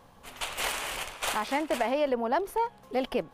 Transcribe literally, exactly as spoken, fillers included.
عشان تبقى هي اللي ملامسه للكبده.